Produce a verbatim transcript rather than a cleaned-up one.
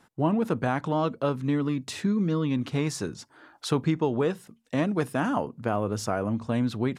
one with a backlog of nearly two million cases, so people with and without valid asylum claims wait